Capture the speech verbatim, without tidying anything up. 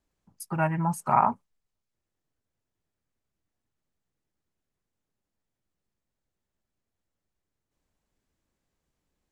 作られますか？